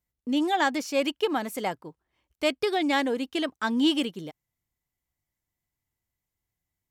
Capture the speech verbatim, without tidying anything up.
നിങ്ങൾ അത് ശരിക്ക് മനസ്സിലാക്കൂ. തെറ്റുകൾ ഞാൻ ഒരിക്കലും അംഗീകരിക്കില്ല.